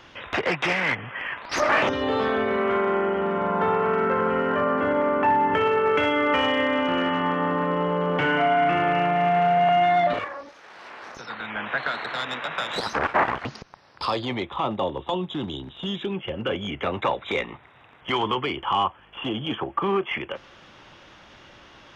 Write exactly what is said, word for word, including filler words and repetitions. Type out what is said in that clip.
Again.他因为看到了方志敏牺牲前的一张照片，有了为他写一首歌曲的